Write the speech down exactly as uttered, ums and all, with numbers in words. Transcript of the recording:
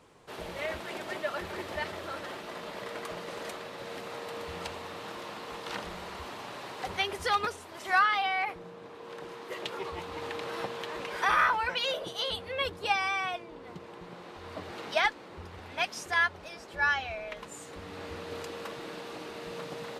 There, put your window over back on. I think it's almost the dryer. Ah, we're being eaten again. Yep, next stop is dryers.